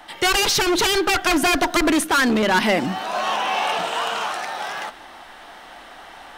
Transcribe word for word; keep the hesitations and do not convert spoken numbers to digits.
तेरे शमशान पर कब्जा तो कब्रिस्तान मेरा है।